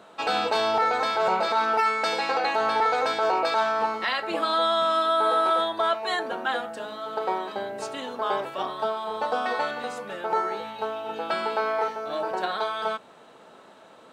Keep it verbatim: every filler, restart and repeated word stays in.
Happy home up in the mountains, still my fondest memory of a time.